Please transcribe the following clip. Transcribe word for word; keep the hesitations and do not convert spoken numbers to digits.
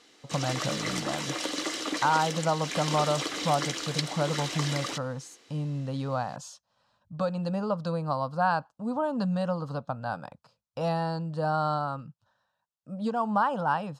Complementary in them. I developed a lot of projects with incredible filmmakers in the U S, but in the middle of doing all of that, we were in the middle of the pandemic. And, um, you know, my life